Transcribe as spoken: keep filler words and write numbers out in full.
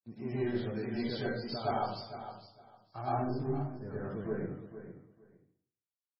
The ears of the ignorant stop. Honestly, they're afraid.